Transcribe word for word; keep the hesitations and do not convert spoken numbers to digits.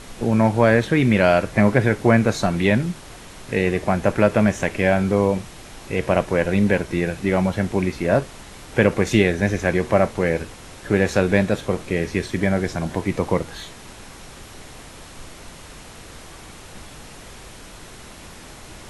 un ojo a eso y mirar, tengo que hacer cuentas también eh, de cuánta plata me está quedando eh, para poder reinvertir, digamos, en publicidad. Pero pues sí, es necesario para poder subir estas ventas porque sí estoy viendo que están un poquito cortas.